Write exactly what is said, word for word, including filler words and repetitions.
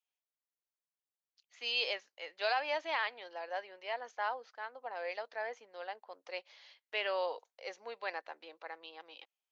Sí, es, eh, yo la vi hace años, la verdad, y un día la estaba buscando para verla otra vez y no la encontré, pero es muy buena también para mí, a mí.